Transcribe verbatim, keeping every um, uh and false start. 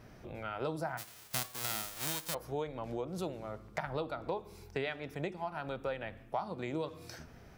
lâu dài hoặc là mua cho phụ huynh mà muốn dùng càng lâu càng tốt thì em Infinix Hot hai mươi Play này quá hợp lý luôn.